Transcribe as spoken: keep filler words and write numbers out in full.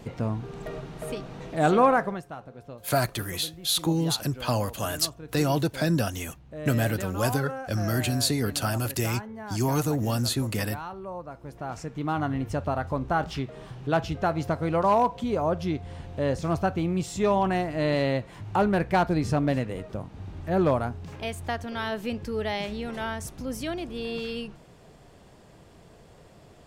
Sì. E allora com'è stata questo? Factories, schools and power plants, they all depend on you. No matter the weather, emergency or time of day, you're the ones who get it. Da questa settimana hanno iniziato a raccontarci la città vista coi loro occhi. Oggi eh, sono state in missione eh, al mercato di San Benedetto. E allora? È stata un'avventura, un'esplosione di